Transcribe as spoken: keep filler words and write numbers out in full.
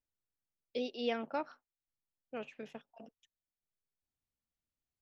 Et, et encore, genre, tu peux faire quoi d'autre?